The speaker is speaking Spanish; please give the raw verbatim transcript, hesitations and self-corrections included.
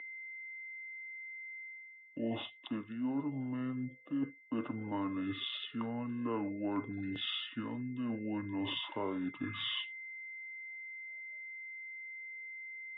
Posteriormente permaneció en la guarnición de Buenos Aires.